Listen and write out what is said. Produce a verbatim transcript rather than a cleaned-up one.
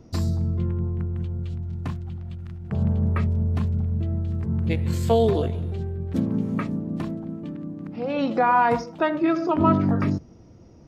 Nick Foley. Hey guys, thank you so much for